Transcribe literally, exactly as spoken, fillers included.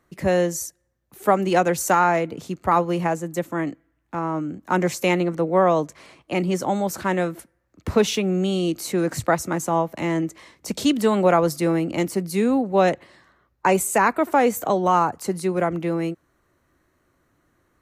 because from the other side, he probably has a different um, understanding of the world. And he's almost kind of pushing me to express myself and to keep doing what I was doing and to do what I sacrificed a lot to do what I'm doing.